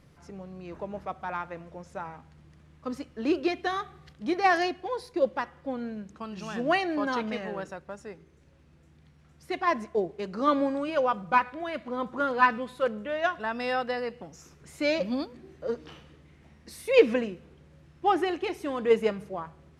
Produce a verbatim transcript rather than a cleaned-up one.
Si mon mieux, comment on va parler avec moi comme ça? Comme si, li getan, il y a des réponses que vous pas qu'on joindre. Faut checker pour voir ça qui passe. C'est pas dit, oh, et grand moun ou ou battre moi et prend prend radio saute dehors. La meilleure des réponses. C'est mm -hmm. euh, suivre-les. Posez la question une deuxième fois.